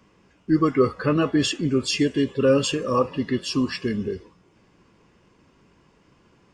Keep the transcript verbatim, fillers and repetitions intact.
Über durch Cannabis induzierte tranceartige Zustände.